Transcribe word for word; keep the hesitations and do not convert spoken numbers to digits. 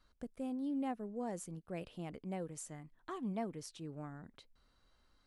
But then you never was any great hand at noticin'. I've noticed you weren't.